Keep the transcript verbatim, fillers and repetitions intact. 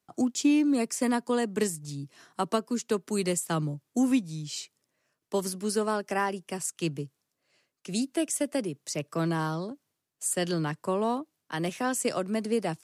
Učím, jak se na kole brzdí a pak už to půjde samo. Uvidíš, povzbuzoval králíka Skiby. Kvítek se tedy překonal, sedl na kolo a nechal si od medvěda v